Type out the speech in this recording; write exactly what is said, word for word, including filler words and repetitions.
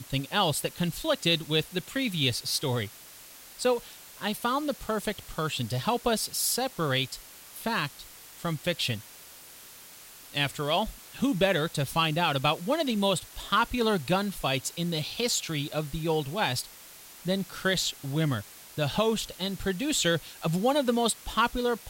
something else that conflicted with the previous story. So I found the perfect person to help us separate fact from fiction. After all, who better to find out about one of the most popular gunfights in the history of the Old West than Chris Wimmer, the host and producer of one of the most popular